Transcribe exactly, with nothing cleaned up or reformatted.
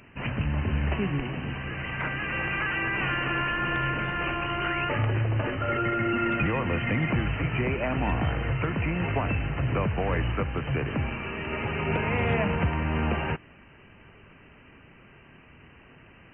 You're listening to C J M R thirteen twenty, the voice of the city. Yeah.